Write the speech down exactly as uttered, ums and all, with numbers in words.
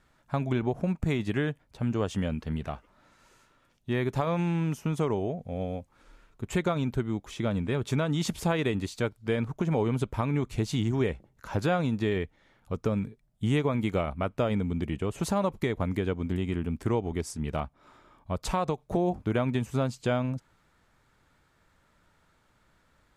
한국일보 홈페이지를 참조하시면 됩니다. 예, 그 다음 순서로 어, 그 최강 인터뷰 시간인데요. 지난 이십사일에 이제 시작된 후쿠시마 오염수 방류 개시 이후에 가장 이제 어떤 이해관계가 맞닿아 있는 분들이죠. 수산업계 관계자분들 얘기를 좀 들어보겠습니다. 어, 차 덕호 노량진 수산시장